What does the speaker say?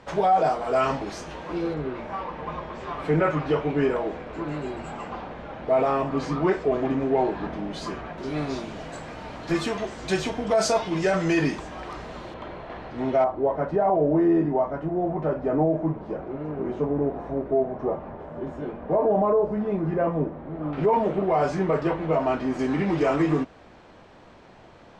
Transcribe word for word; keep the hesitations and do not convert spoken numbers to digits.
twala abalambuzi ffenna tujja kubeerawo balambuzibwe omulimu wawo gutuuse tekikugasa kulya mmere nga wakati awo weeri wakati w'obutajja n'okujja ebisobola okufuuka obutwa waba omala okuyingiramu y'omukulu azimba ajja kugamba nti nze emirimu gyange gyo